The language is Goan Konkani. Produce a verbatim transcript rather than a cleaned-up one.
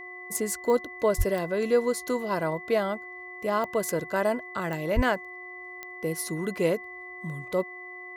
फ्रांसिस्कोंत पसऱ्यावयल्यो वस्तू वारावप्यांक त्या पसरकारान आडायले नात, ते सूड घेत म्हूण तो